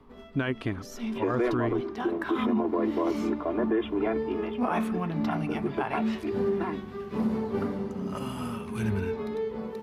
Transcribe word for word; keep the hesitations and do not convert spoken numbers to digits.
Night Camp, R three. Why, for one, I'm telling everybody. Uh, wait a minute.